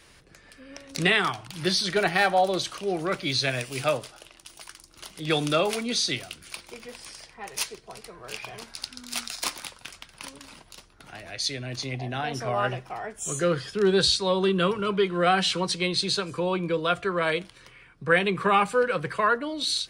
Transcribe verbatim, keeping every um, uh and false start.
Now, this is going to have all those cool rookies in it, we hope. You'll know when you see them. You just had a two-point conversion. I, I see a nineteen eighty-nine card. A lot of cards. We'll go through this slowly. No, no big rush. Once again, you see something cool, you can go left or right. Brandon Crawford of the Cardinals.